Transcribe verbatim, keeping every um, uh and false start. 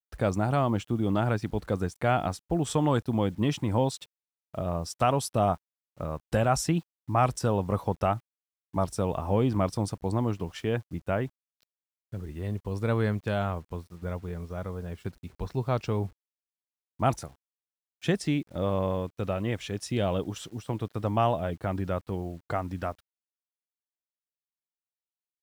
Nahrávame štúdio Nahraj si podcast bodka es ká a spolu so mnou je tu môj dnešný hosť, starosta Terasy, Marcel Vrchota. Marcel, ahoj, s Marcelom sa poznáme už dlhšie, vítaj. Dobrý deň, pozdravujem ťa a pozdravujem zároveň aj všetkých poslucháčov. Marcel, všetci, teda nie všetci, ale už, už som to teda mal aj kandidátov, kandidátov